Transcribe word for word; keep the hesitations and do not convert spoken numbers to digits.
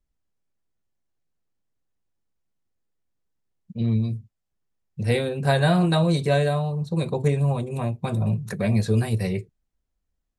Ừ. Thì thời đó đâu có gì chơi đâu, suốt ngày coi phim thôi, nhưng mà quan trọng các bạn ngày xưa này thiệt.